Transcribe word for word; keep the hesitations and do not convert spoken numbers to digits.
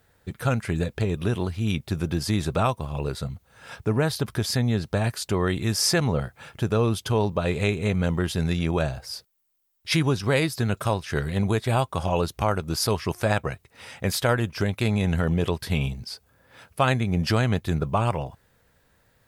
country that paid little heed to the disease of alcoholism, the rest of Ksenia's backstory is similar to those told by A A members in the U S She was raised in a culture in which alcohol is part of the social fabric and started drinking in her middle teens, finding enjoyment in the bottle.